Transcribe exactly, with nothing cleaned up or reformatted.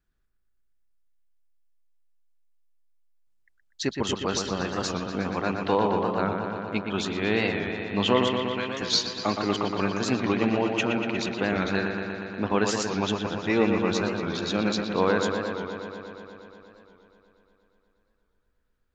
Sí, por supuesto, hay bastante mejora en todo, ¿verdad? Inclusive, no solo los componentes, aunque los componentes influyen mucho en que se puedan hacer mejores sistemas operativos, mejores actualizaciones y todo eso.